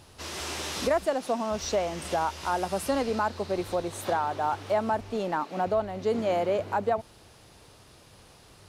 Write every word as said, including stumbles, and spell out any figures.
Grazie alla sua conoscenza, alla passione di Marco per i fuoristrada e a Martina, una donna ingegnere, abbiamo